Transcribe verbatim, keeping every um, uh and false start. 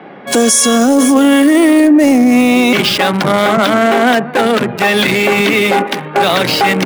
तसव्वुर में शमा तो जले रोशन